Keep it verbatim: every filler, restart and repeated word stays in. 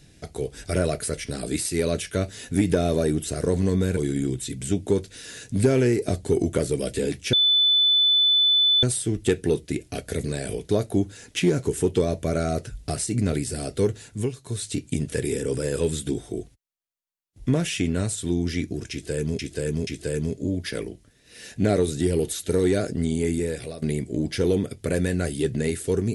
ako relaxačná vysielačka, vydávajúca rovnomer, bojujúci bzukot, ďalej ako ukazovateľ času, teploty a krvného tlaku, či ako fotoaparát a signalizátor vlhkosti interiérového vzduchu. Mašina slúži určitému, určitému, určitému účelu. Na rozdiel od stroja nie je hlavným účelom premena jednej formy